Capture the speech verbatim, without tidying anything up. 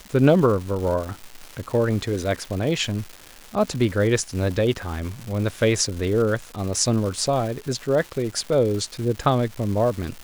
The number of aurora, according to his explanation, ought to be greatest in the daytime, when the face of the Earth on the sunward side is directly exposed to the atomic bombardment.